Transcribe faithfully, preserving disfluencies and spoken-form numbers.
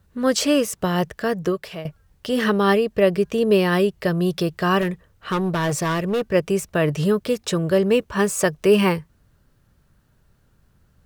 मुझे इस बात का दुख है कि हमारी प्रगति में आई कमी के कारण हम बाजार में प्रतिस्पर्धियों के चुंगल में फंस सकते हैं।